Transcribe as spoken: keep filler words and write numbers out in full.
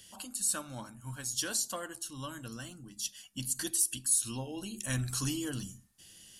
Talking to someone who has just started to learn the language, it's good to speak slowly and clearly.